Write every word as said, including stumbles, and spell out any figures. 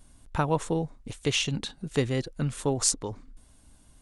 Powerful, efficient, vivid and forcible.